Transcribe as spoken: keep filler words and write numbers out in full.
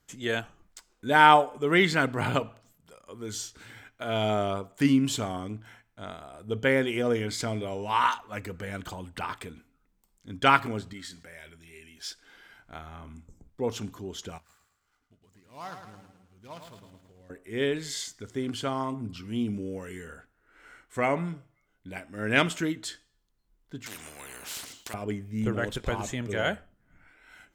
Yeah. Now, the reason I brought up this uh, theme song, uh, the band Alien sounded a lot like a band called Dokken. And Dokken was a decent band in the eighties. Um, wrote some cool stuff. But what they are what they also known for is the theme song Dream Warrior from Nightmare on Elm Street, The Dream Warriors. Probably the Directed most popular. By the same guy?